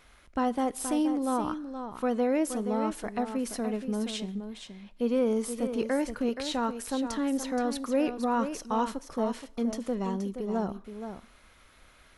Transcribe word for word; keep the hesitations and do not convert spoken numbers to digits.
By that same law, for there is a law for every sort of motion, it is that the earthquake shock sometimes hurls great rocks off a cliff into the valley below.